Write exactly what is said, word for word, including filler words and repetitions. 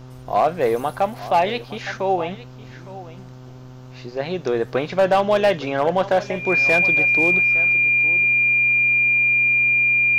Ó, velho, uma camuflagem aqui, show, hein? X R dois, depois a gente vai dar uma olhadinha. Não vou mostrar cem por cento de tudo.